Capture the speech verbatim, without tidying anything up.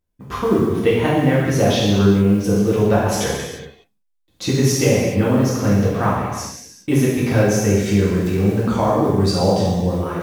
proved they had in their possession the remains of Little Bastard. To this day, no one has claimed the prize. Is it because they fear revealing the car will result in more lives?